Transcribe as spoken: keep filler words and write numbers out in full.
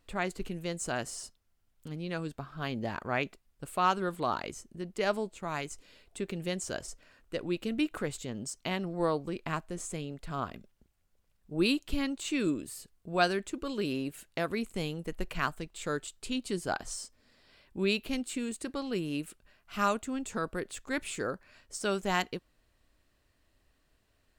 tries to convince us, and you know who's behind that, right? The father of lies. The devil tries to convince us that we can be Christians and worldly at the same time. We can choose whether to believe everything that the Catholic Church teaches us. We can choose to believe how to interpret Scripture so that if